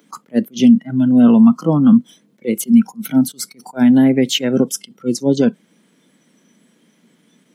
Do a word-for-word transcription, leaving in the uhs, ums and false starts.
predvođen Emmanuelom Macronom, predsjednikom Francuske koja je najveći evropski proizvođač